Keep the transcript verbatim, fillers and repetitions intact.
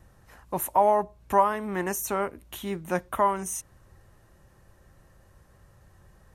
of our Prime Minister keep the currency